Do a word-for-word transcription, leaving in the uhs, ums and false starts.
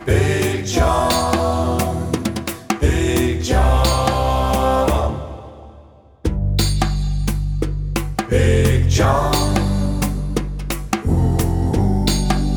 Big John, Big John, Big John.